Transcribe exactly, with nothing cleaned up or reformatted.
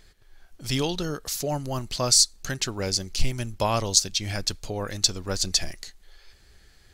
The older Form one Plus printer resin came in bottles that you had to pour into the resin tank.